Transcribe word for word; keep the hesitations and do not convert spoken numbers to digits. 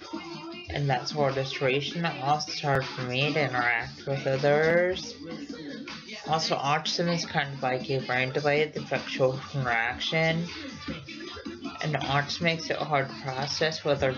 And that's where illustration also started for me to interact with others. Also, autism is kind of like a brain delay that affects social interaction, and autism makes it hard to process whether